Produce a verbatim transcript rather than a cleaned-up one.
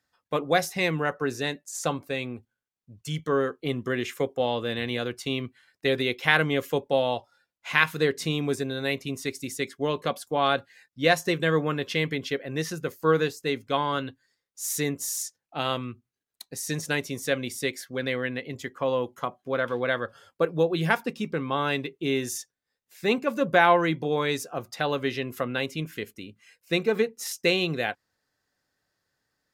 but West Ham represents something deeper in British football than any other team. They're the Academy of Football. Half of their team was in the nineteen sixty-six World Cup squad. Yes, they've never won the championship, and this is the furthest they've gone since um, since nineteen seventy-six when they were in the Intercolo Cup, whatever, whatever. But what we have to keep in mind is think of the Bowery Boys of television from nineteen fifty. Think of it staying that.